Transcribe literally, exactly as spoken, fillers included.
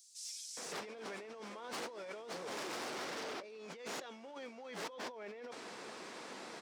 Tiene el veneno más poderoso e inyecta muy muy poco veneno.